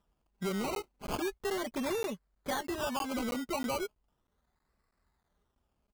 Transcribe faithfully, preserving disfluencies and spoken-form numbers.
என்ன சூப்பரா இருக்குது? கேண்டீன்ல வாங்கின வெண்பொங்கல்.